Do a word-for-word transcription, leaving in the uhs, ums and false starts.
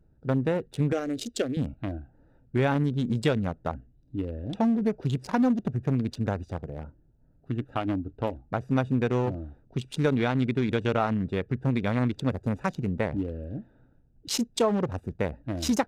그런데 증가하는 시점이 예. 외환위기 이전이었던 예. 천구백구십사 년부터 불평등이 증가하기 시작을 해요. 구십사 년부터 말씀하신 대로 어. 구십칠 년 외환위기도 이러저러한 이제 불평등 영향을 미친 것 자체는 사실인데 예. 시점으로 봤을 때 예. 시작